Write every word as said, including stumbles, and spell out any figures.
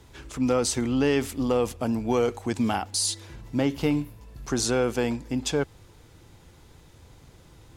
from those who live, love and work with maps, making, preserving, interpreting